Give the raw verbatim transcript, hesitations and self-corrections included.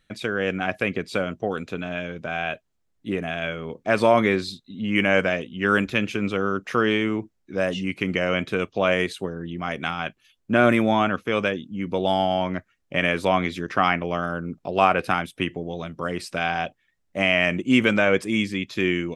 answer. And I think it's so important to know that, you know, as long as you know that your intentions are true, that you can go into a place where you might not know anyone or feel that you belong. And as long as you're trying to learn, a lot of times people will embrace that. And even though it's easy to